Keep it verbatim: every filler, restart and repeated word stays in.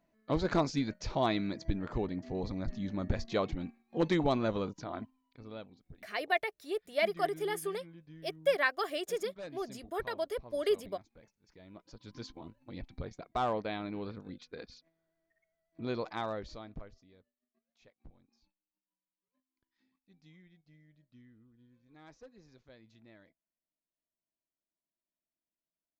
I also can't see the time it's been recording for, so I'm going to have to use my best judgment. Or do one level at a time. Because the levels are pretty... ଖାଇବାଟା କିଏ ତିଆରି କରିଥିଲା ଶୁଣେ? ଏତେ ରାଗ ହେଇଛି ଯେ ମୋ ଜିଭଟା ବୋଧେ ପୋଡ଼ି ଯିବ. Such as this one, where you have to place that barrel down in order to reach this. Little arrow signpost to your checkpoints. Now I said this is a fairly generic